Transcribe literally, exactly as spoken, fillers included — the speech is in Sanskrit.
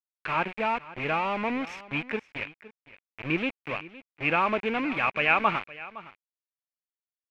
कार्यात् विरामं स्वीकृत्य मिलित्वा विरामदिनं यापयामः।